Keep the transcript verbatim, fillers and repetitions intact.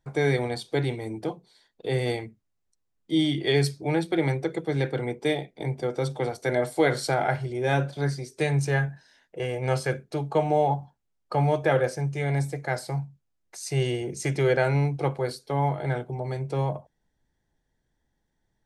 parte de un experimento. eh, y es un experimento que pues le permite, entre otras cosas, tener fuerza, agilidad, resistencia. Eh, no sé, tú cómo, cómo te habrías sentido en este caso si, si te hubieran propuesto en algún momento.